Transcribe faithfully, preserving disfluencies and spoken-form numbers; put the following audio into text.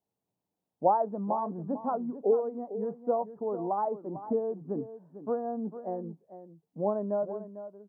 Wives and moms, is this how you orient yourself toward life and kids and friends and one another?